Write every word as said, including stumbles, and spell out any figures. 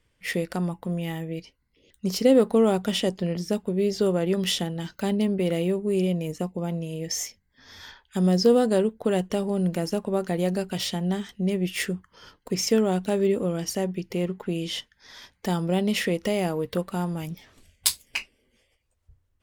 bishweka makumi abiri. Nikireebeka orwakashatu niriza kuba izooba ry'omushana kandi embeera y'obwire neeza kuba neeyosya. Amazooba agarikukurataho nigaza kuba gari ag'akashana n'ebicu kuhisa orwakabiri orwa sabiiti erikwija. Tambura n'eshweta yaawe tokaamanya.